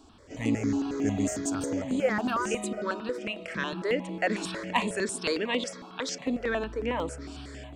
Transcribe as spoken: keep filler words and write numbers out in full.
painting can be successful. Yeah, no, it's wonderfully candid as, as a statement. I just, I just couldn't do anything else.